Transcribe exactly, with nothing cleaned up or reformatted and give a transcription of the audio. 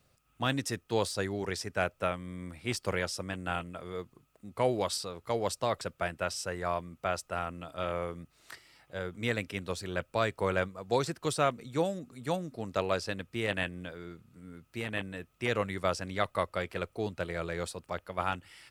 Mainitsit tuossa juuri sitä, että historiassa mennään kauas, kauas taaksepäin tässä ja päästään ö, ö, mielenkiintoisille paikoille. Voisitko sä jon, jonkun tällaisen pienen, pienen tiedonjyväsen jakaa kaikille kuuntelijoille, jos olet vaikka vähän